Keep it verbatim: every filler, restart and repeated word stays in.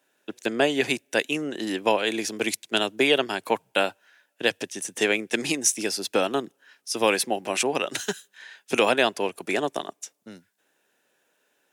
hjälpte mig att hitta in i vad är liksom rytmen att be de här korta repetitiva, inte minst Jesusbönen, så var det i småbarnsåren. För då hade jag inte orkat be något annat. Mm.